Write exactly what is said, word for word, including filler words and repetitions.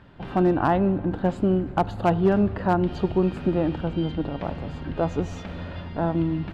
von den eigenen Interessen abstrahieren kann zugunsten der Interessen des Mitarbeiters. Das ist ähm,